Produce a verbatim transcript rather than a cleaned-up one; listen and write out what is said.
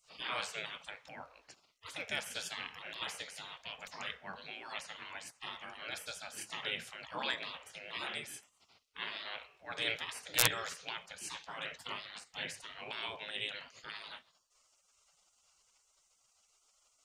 How is math important? I think this is a nice example of the great work Morris and I spotted, and this is a study from the early nineteen nineties, uh, where the investigators looked at separating class based on low, medium, and high.